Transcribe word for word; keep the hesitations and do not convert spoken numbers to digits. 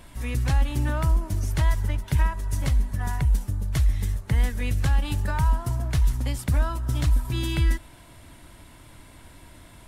Everybody knows that the captain lied. Everybody got this broken feeling.